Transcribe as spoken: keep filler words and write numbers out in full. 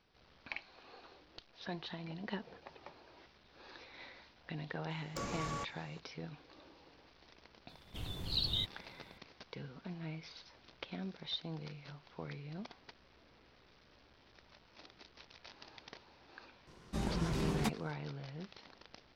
Sunshine in a cup. I'm going to go ahead and try to do a nice cam brushing video for you. It's Monday night where I live,